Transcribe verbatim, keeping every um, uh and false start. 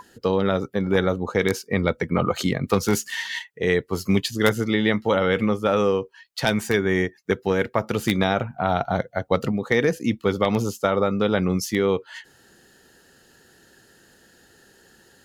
todo en las, en, de las mujeres en la tecnología. Entonces, eh, pues muchas gracias, Lilian, por habernos dado chance de, de poder patrocinar a, a, a cuatro mujeres, y pues vamos a estar dando el anuncio